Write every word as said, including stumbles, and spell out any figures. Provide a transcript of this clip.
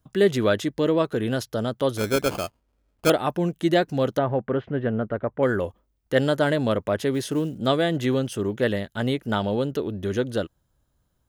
आपल्या जिवाची पर्वा करिनासतना तो जगत आसा, तर आपूण कित्याक मरतां हो प्रस्न जेन्ना ताका पडलो, तेन्ना ताणें मरपाचें विसरून नव्यान जीवन सुरू केलें आनी एक नामवंत उद्द्योजक जालो.